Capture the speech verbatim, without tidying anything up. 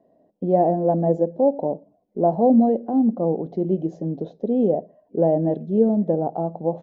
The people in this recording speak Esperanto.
Ja en la mezepoko la homoj ankaŭ utiligis industrie la energion de la akvo